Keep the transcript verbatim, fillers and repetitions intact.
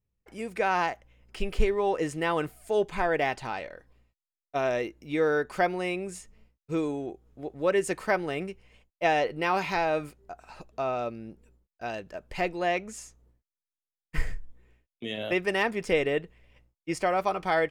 you've got King K. Rool is now in full pirate attire. Uh, your Kremlings, who what is a Kremling, uh, now have um uh peg legs. Yeah, they've been amputated. You start off on a pirate